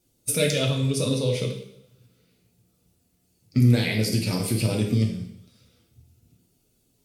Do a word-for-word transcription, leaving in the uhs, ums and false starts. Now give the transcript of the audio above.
Das ist gleich haben, wo das anders ausschaut. Nein, also die Kampfmechaniken